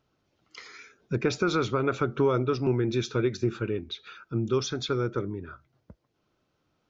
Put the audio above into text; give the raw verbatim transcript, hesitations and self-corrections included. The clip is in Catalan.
Aquestes es van efectuar en dos moments històrics diferents, ambdós sense determinar.